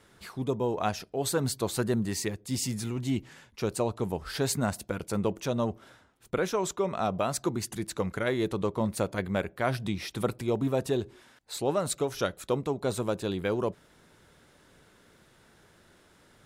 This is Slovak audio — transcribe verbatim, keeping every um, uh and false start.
chudobou až osemstosedemdesiat tisíc ľudí, čo je celkovo šestnásť percent občanov. V Prešovskom a Banskobystrickom kraji je to dokonca takmer každý štvrtý obyvateľ. Slovensko však v tomto ukazovateli v Európe